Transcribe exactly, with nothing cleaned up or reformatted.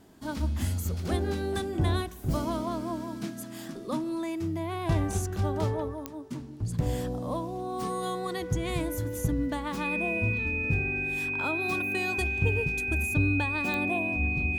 So when the night falls, loneliness calls. Oh, I wanna dance with somebody. I wanna feel the heat with somebody.